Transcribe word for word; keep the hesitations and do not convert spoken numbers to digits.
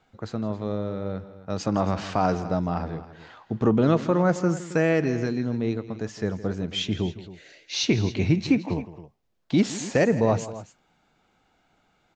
com essa nova, essa nova fase da Marvel. O problema foram essas séries ali no meio que aconteceram, por exemplo, She-Hulk. She-Hulk é ridículo. Que série bosta.